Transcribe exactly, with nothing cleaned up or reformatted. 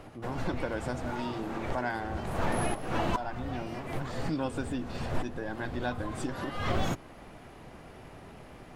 ¿no? Pero esa es muy, muy para, para niños, ¿no? No sé si, si te llame a ti la atención.